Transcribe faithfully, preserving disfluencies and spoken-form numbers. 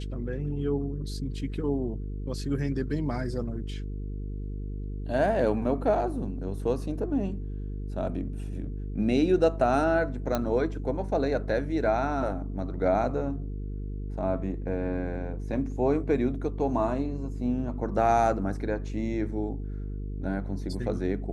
também, e eu senti que eu consigo render bem mais à noite. É, é o meu caso. Eu sou assim também, sabe? Meio da tarde pra noite, como eu falei, até virar madrugada, sabe? É, sempre foi um período que eu tô mais, assim, acordado, mais criativo, né? Consigo Sim. fazer